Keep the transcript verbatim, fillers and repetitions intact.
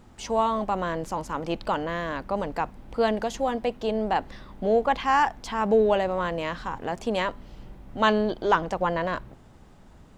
ช่วงประมาณ สองสาม อาทิตย์ก่อนหน้าก็เหมือนกับเพื่อนก็ชวนไปกินแบบหมูกระทะชาบูอะไรประมาณนี้ค่ะแล้วทีเนี้ยมันหลังจากวันนั้นอะ